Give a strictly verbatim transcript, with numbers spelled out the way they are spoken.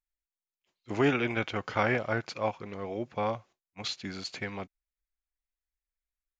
Sowohl in der Türkei als auch in Europa muss dieses Thema